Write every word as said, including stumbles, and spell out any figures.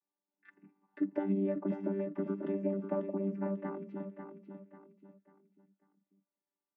Tuttavia questo metodo presenta alcuni svantaggi.